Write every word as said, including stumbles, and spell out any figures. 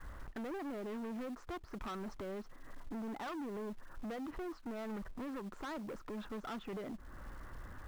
A minute later we heard steps upon the stairs, and an elderly, red-faced man with grizzled side whiskers was ushered in.